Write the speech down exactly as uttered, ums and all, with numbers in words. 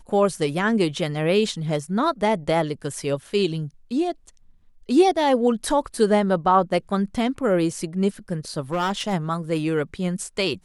Of course, the younger generation has not that delicacy of feeling, yet, yet I will talk to them about the contemporary significance of Russia among the European states.